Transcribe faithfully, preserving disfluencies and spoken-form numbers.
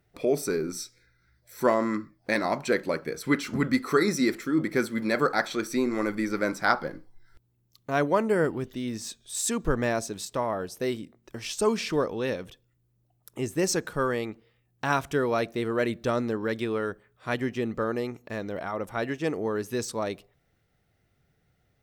pulses from an object like this, which would be crazy if true, because we've never actually seen one of these events happen. I wonder, with these supermassive stars, they are so short-lived, is this occurring after, like, they've already done the regular hydrogen burning and they're out of hydrogen, or is this like